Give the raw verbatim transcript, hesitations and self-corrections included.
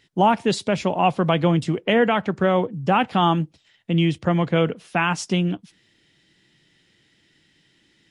Lock this special offer by going to air doctor pro dot com and use promo code FASTING.